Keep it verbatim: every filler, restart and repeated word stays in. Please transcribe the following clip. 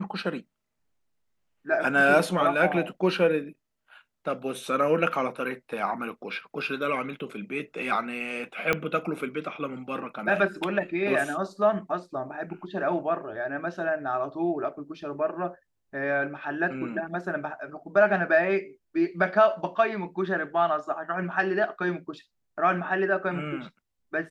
الكشري. لا انا الكشري اسمع ان اكله بصراحة. الكشري دي. طب بص، انا اقول لك على طريقه عمل الكشري. الكشري ده لو عملته في البيت يعني تحبه تاكله في البيت احلى من بره لا كمان. بس بقول لك ايه، انا بص. اصلا اصلا بحب الكشري قوي بره، يعني أنا مثلا على طول اكل كشري بره. آه، المحلات امم. كلها مثلا بح... خد بالك انا بقى ايه، ب- بك... بقيم الكشري بمعنى صح، اروح المحل ده اقيم الكشري، اروح المحل ده اقيم امم. الكشري. بس